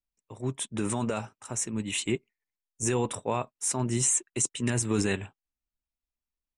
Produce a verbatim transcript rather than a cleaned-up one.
Route de Vendat, tracé modifié, zéro trois, cent dix Espinasse-Vozelle